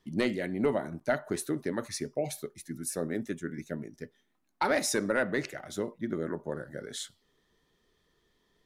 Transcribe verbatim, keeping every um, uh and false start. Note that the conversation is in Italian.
negli anni novanta questo è un tema che si è posto istituzionalmente e giuridicamente. A me sembrerebbe il caso di doverlo porre anche adesso.